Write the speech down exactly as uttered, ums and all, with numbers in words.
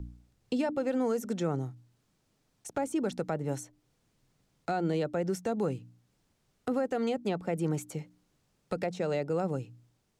Я повернулась к Джону. «Спасибо, что подвез. «Анна, я пойду с тобой». «В этом нет необходимости», — покачала я головой.